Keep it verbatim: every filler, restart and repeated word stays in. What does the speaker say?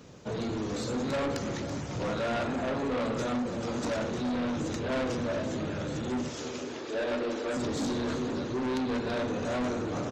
عليه وسلم ولا حول ولا قوة إلا بالله العلي العظيم. يا إخوة الشيخ ادعوا لنا بهذا